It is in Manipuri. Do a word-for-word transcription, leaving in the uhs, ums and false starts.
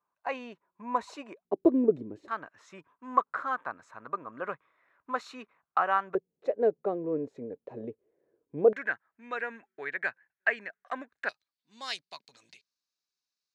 ꯑꯩ ꯃꯁꯤꯒꯤ ꯑꯄꯪꯕꯒꯤ ꯃꯁꯥꯟꯅ ꯑꯁꯤ ꯃꯈꯥ ꯇꯥꯅ ꯁꯥꯟꯅꯕ ꯉꯝꯂꯔꯣꯏ꯫ ꯃꯁꯤ ꯑꯔꯥꯟꯕ ꯆꯠꯅ ꯀꯥꯡꯂꯣꯟꯁꯤꯡꯅ ꯊꯜꯂꯤ, ꯃꯗꯨꯅ ꯃꯔꯝ ꯑꯣꯏꯔꯒ ꯑꯩꯅ ꯑꯃꯨꯛꯇ ꯃꯥꯏ ꯄꯥꯛꯄ ꯉꯝꯗꯦ꯫